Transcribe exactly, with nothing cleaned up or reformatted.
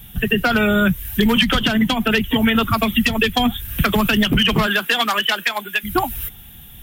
C'était ça le, les mots du coach à la mi-temps. On savait que si on met notre intensité en défense, ça commence à venir plus dur pour l'adversaire. On a réussi à le faire en deuxième mi-temps.